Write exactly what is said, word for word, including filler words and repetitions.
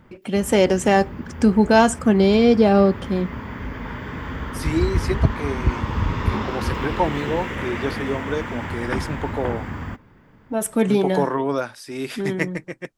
crecer? O sea, ¿tú jugabas con ella o qué? Sí, siento que, que como se crió conmigo, que yo soy hombre, como que la hice un poco, un poco Masculina. ruda, sí. Mm.